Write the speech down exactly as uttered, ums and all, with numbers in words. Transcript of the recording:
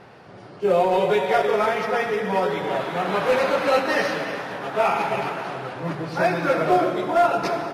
Cioè, ho beccato l'Einstein di Modica, ma, ma prende tutta la testa, ma dai, sempre tutti, guarda!